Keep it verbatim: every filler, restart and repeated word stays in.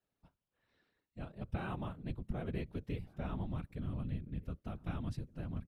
Ja, ja pääoma, niin kuin private equity pääomamarkkinoilla, niin, niin tota, pääomasijoittajamarkkinoilla